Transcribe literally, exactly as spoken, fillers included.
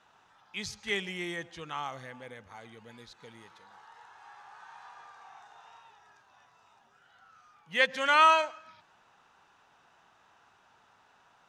इसके लिए ये चुनाव है मेरे भाइयों बहनों, इसके लिए चुनाव। ये चुनाव